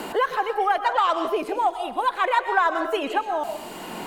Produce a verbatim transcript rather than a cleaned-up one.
แล้วคราวนี้กูเลยต้องรอมึงสี่ชั่วโมงอีกเพราะว่าคราวที่แล้วกูรอมึงสี่ชั่วโมง